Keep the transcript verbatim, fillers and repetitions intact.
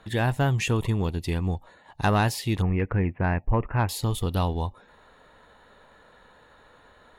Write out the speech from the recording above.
这 F M 收听我的节目， iOS 系统也可以在 Podcast 搜索到我。